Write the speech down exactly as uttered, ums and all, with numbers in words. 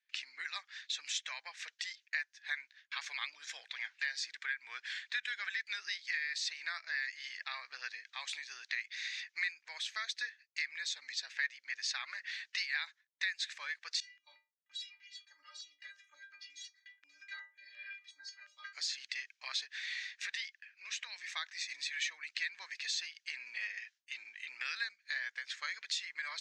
Kim Møller, som stopper, fordi at han har for mange udfordringer. Lad os sige det på den måde. Det dykker vi lidt ned i øh, senere øh, i hvad hedder det, afsnittet i dag. Men vores første emne, som vi tager fat i med det samme, det er Dansk Folkeparti. Og på sin vis kan man også sige Dansk Folkepartis nedgang, øh, hvis man skal være frem og sige det også. Fordi nu står vi faktisk i en situation igen, hvor vi kan se en, øh, en, en medlem af Dansk Folkeparti, men også